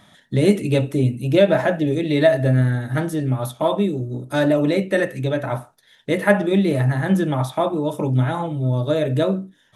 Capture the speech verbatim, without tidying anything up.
لقيت اجابتين، اجابه حد بيقول لي لا ده انا هنزل مع اصحابي و... آه لو لقيت ثلاث اجابات عفوا. لقيت حد بيقول لي انا هنزل مع اصحابي واخرج معاهم واغير جو،